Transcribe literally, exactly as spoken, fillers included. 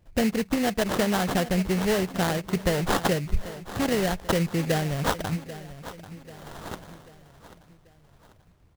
Pentru tine personal sau pentru voi ca echipă SCED, care e accentul de anul ăsta?